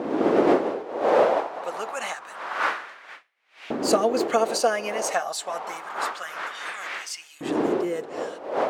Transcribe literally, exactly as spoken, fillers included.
But look what happened. Saul was prophesying in his house while David was playing the harp, as he usually did.